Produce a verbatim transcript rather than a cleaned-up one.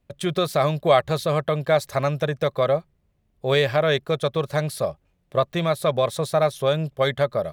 ଅଚ୍ୟୁତ ସାହୁଙ୍କୁ ଆଠ ଶହ ଟଙ୍କା ସ୍ଥାନାନ୍ତରିତ କର ଓ ଏହାର ଏକ ଚତୁର୍ଥାଂଶ ପ୍ରତିମାସ ବର୍ଷ ସାରା ସ୍ୱୟଂ ପଇଠ କର।